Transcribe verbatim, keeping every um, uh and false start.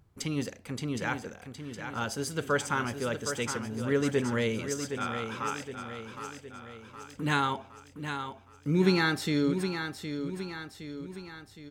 Continues continues after that. Continues after uh, so this is the first time I feel like the stakes have really been raised. Now, now, moving on to moving on to moving on to moving on to.